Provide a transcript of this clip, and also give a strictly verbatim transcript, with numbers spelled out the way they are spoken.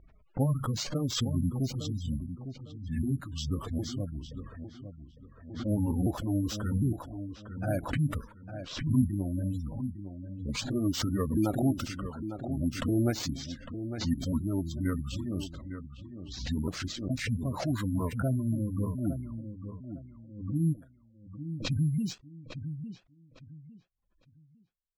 Парк остался далеко позади. Ник вздохнул свободно. Он рухнул на скамью, а Питер спрыгнул на нее, устроился рядом на корточках, начал насесть и поднял взгляд к звездам, сделавшись очень похожим на каменную гору. Ник, тебе есть? Тебе есть?